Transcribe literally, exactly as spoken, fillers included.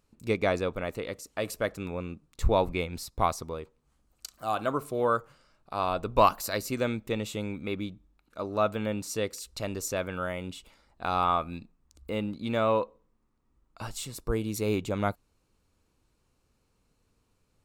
get guys open. I think I expect them to win twelve games, possibly. Uh, number four, uh, the Bucks. I see them finishing maybe eleven and six, ten to seven range. Um, and, you know, it's just Brady's age. I'm not